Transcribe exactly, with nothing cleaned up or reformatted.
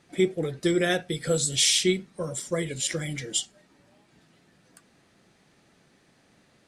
people to do that because the sheep are afraid of strangers.